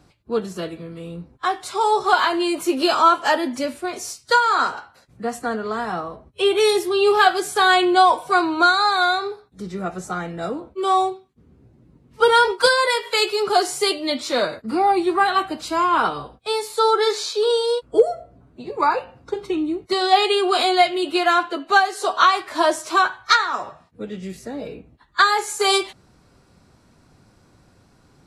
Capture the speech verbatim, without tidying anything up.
What does that even mean? I told her I needed to get off at a different stop. That's not allowed. It is when you have a signed note from Mom. Did you have a signed note? No. But I'm good at faking her signature. Girl, you write like a child. And so does she. Ooh, you right. Continue. The lady wouldn't let me get off the bus, so I cussed her out. What did you say? I said,